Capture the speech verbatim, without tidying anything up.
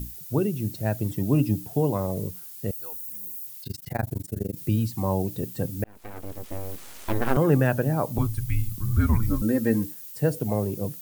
What did you tap into? What did you pull on to help you just tap into that beast mode to, to map out everything? And not only map it out, but to be literally a living testimony of